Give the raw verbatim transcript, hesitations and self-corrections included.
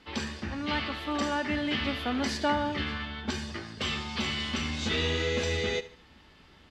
And like a fool I believed her from the start. She